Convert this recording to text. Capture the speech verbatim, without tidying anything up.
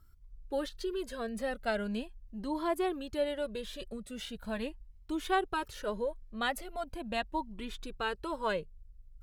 পশ্চিমী ঝঞ্ঝার কারণে দুহাজার মিটারেরও বেশি উঁচু শিখরে তুষারপাত সহ মাঝেমধ্যে ব্যাপক বৃষ্টিপাতও হয়।